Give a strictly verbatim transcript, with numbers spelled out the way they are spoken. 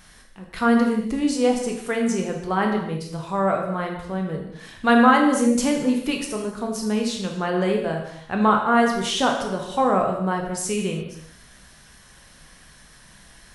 A kind of enthusiastic frenzy had blinded me to the horror of my employment. My mind was intently fixed on the consummation of my labour, and my eyes were shut to the horror of my proceedings.